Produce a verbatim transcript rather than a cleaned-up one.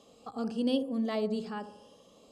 अघि नै उनलाई रिहा